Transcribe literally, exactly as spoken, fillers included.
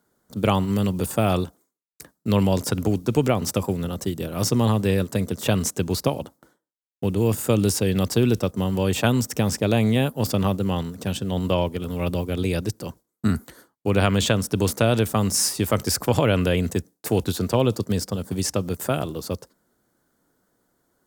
brandmän och befäl normalt sett bodde på brandstationerna tidigare. Alltså man hade helt enkelt tjänstebostad. Och då följde sig naturligt att man var i tjänst ganska länge och sen hade man kanske någon dag eller några dagar ledigt då. Mm. Och det här med tjänstebostäder fanns ju faktiskt kvar ända in till tvåtusentalet åtminstone för vissa befäl då, så att